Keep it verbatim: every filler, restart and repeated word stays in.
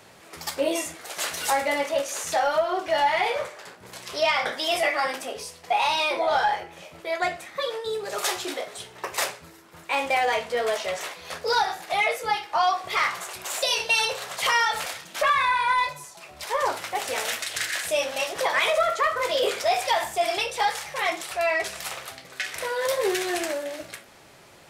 These are gonna taste so good. Yeah, these are gonna taste bad. Look, they're like tiny little crunchy bits. And they're like delicious. Look, there's like all packs. Cinnamon Toast Crunch. Oh, that's yummy. Cinnamon Toast. Mine is all chocolatey. Let's go Cinnamon Toast Crunch first.